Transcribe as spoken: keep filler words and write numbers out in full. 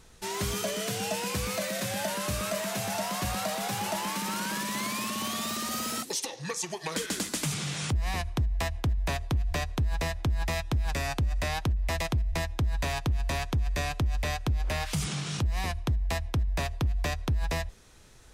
Stop messing with my head.